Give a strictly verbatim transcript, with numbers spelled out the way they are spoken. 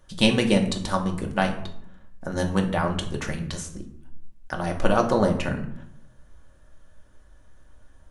He came again to tell me good night, and then went down to the train to sleep, and I put out the lantern